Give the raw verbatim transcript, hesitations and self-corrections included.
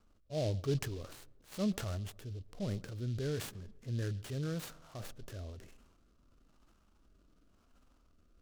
all good to us, sometimes to the point of embarrassment in their generous hospitality.